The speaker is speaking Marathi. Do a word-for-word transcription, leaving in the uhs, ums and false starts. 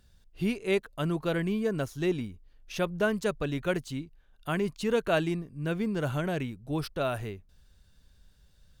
ही एक अनुकरणीय नसलेली, शब्दांच्या पलीकडची आणि चिरकालीन नवीन राहणारी गोष्ट आहे.